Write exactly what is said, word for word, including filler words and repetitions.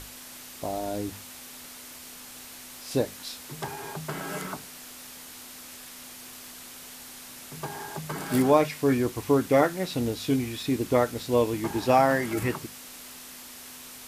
five, six. You watch for your preferred darkness, and as soon as you see the darkness level you desire, you hit the